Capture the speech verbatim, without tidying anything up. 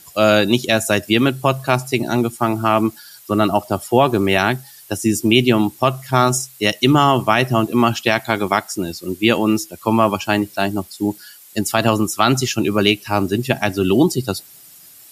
äh, nicht erst seit wir mit Podcasting angefangen haben, sondern auch davor gemerkt, dass dieses Medium Podcast ja immer weiter und immer stärker gewachsen ist und wir uns, da kommen wir wahrscheinlich gleich noch zu, in zwanzig zwanzig schon überlegt haben, sind wir, also lohnt sich das